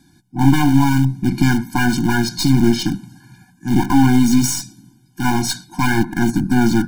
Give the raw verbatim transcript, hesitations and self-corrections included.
Number one became First Vice Championship, and the Oasis fell as quiet as the desert.